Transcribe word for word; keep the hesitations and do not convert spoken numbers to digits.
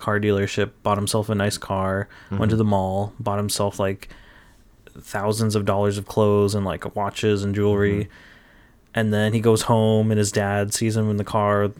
car dealership, bought himself a nice car, mm-hmm. went to the mall, bought himself like thousands of dollars of clothes and like watches and jewelry. Mm-hmm. And then he goes home and his dad sees him in the car